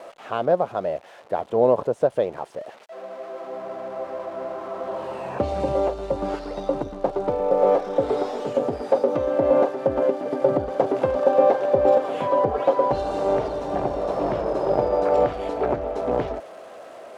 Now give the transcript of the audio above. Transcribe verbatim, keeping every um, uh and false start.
همه و همه در دو نقطه صفر این هفته.